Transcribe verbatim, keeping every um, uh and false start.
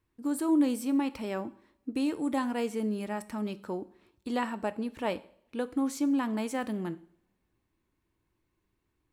जिगुजौ नैजि मायथाइयाव, बे उदां रायजोनि राजथावनिखौ इलाहाबादनिफ्राय लखनऊसिम लांनाय जादोंमोन।